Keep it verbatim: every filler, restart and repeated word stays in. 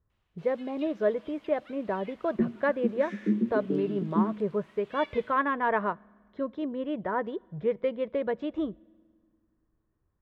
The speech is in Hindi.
जब मैंने गलती से अपनी दादी को धक्का दे दिया तब मेरी माँ के गुस्से का ठिकाना ना रहा, क्योंकि मेरी दादी गिरते गिरते बची थीं।